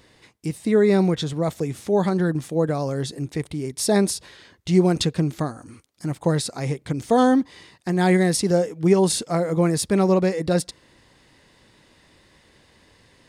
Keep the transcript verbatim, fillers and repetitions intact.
Ethereum, which is roughly four hundred four dollars and fifty-eight cents. Do you want to confirm? And of course, I hit confirm. And now you're going to see the wheels are going to spin a little bit. It does.